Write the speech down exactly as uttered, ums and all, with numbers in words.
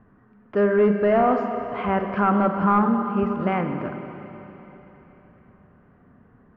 The rebels had come upon his land.